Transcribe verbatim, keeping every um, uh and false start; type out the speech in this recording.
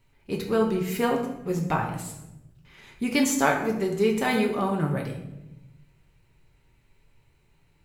It will be filled with bias. You can start with the data you own already.